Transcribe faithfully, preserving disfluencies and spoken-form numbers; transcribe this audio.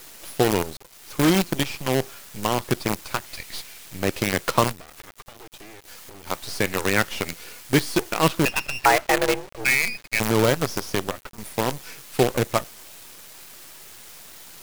funnels, three traditional marketing tactics making a comeback. You have to send your reaction. This article by Emily in the web, as I say where I come from, for a